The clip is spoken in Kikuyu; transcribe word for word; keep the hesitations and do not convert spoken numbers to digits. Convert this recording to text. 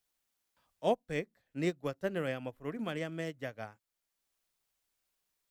OPEC nĩ ngwatanĩro ya mabũrũri marĩa menjaga